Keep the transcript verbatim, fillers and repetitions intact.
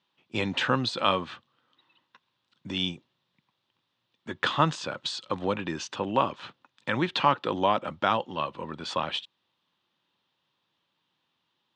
in terms of the the concepts of what it is to love. And we've talked a lot about love over this last